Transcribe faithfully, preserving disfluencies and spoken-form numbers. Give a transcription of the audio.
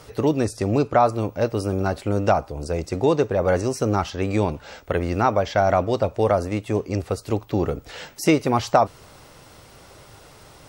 трудности мы празднуем эту знаменательную дату. За эти годы преобразился наш регион. Проведена большая работа по развитию инфраструктуры. Все эти масштабы